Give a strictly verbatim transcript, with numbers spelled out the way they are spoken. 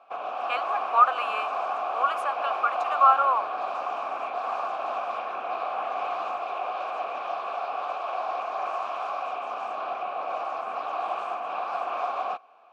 Helmet போடலையே, police uncle பிடிச்சிடுவாரோ?